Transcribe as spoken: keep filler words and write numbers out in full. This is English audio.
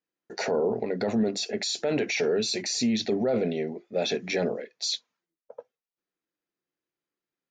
occur when a government's expenditures exceed the revenue that it generates.